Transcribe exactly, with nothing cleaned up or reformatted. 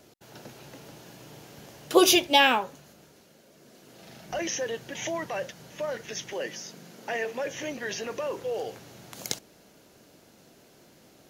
Push it now. I said it before that. Fuck this place. I have my fingers in a boat hole.